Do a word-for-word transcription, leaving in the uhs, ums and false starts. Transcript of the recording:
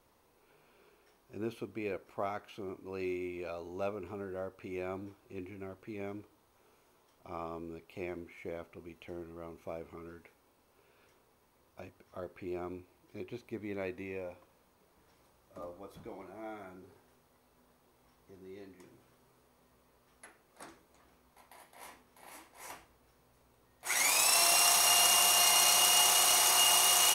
And this would be at approximately eleven hundred R P M, engine R P M. Um, the camshaft will be turned around five hundred R P M. And it just gives you an idea of what's going on in the engine.